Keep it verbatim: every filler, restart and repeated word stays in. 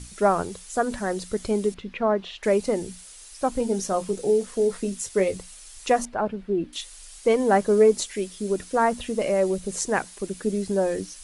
drowned, sometimes pretended to charge straight in, stopping himself with all four feet spread, just out of reach. Then, like a red streak, he would fly through the air with a snap for the kudu's nose.